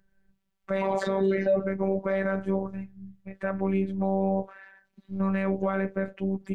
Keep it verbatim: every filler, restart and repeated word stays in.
Penso però che comunque hai ragione, il metabolismo non è uguale per tutti.